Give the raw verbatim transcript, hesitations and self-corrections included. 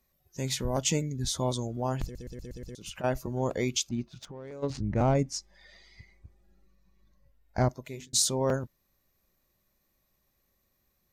Thanks for watching. This was Omar. Subscribe for more H D tutorials and guides. Application Store.